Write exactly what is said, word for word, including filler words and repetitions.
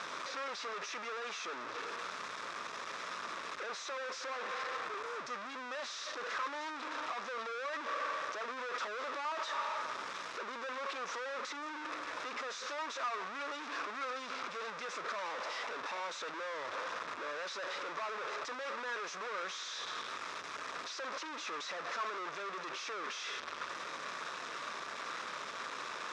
Tribulation and tribulation. And so it's like, did we miss the coming of the Lord that we were told about, that we've been looking forward to? Because things are really, really getting difficult. And Paul said, no, no, that's not. And by the way, to make matters worse, some teachers had come and invaded the church.